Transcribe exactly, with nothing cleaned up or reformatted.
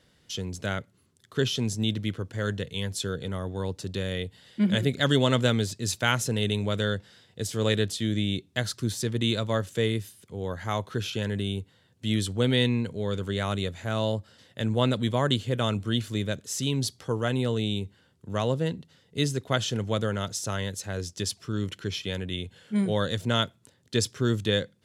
that Christians need to be prepared to answer in our world today. Mm-hmm. And I think every one of them is is fascinating, whether it's related to the exclusivity of our faith or how Christianity views women or the reality of hell. And one that we've already hit on briefly that seems perennially relevant is the question of whether or not science has disproved Christianity, mm. or if not disproved it,